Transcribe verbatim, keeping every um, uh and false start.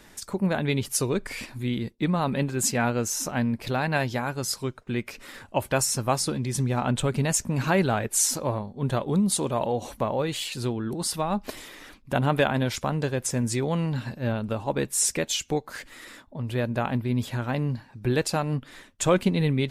Jetzt gucken wir ein wenig zurück, wie immer am Ende des Jahres ein kleiner Jahresrückblick auf das, was so in diesem Jahr an Tolkienesken Highlights äh, unter uns oder auch bei euch so los war. Dann haben wir eine spannende Rezension, äh, The Hobbit Sketchbook, und werden da ein wenig hereinblättern. Tolkien in den Medien